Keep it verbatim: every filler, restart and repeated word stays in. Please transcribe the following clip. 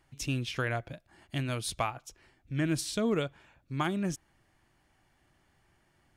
eighteen straight up in those spots. Minnesota minus